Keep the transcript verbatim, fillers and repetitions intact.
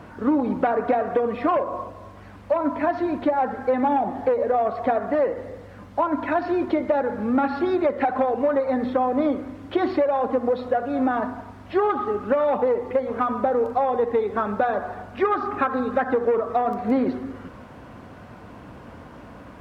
روی برگردان شد، آن کسی که از امام اعراض کرده، آن کسی که در مسیر تکامل انسانی که صراط مستقیم است، جز راه پیغمبر و آل پیغمبر، جز حقیقت قرآن نیست.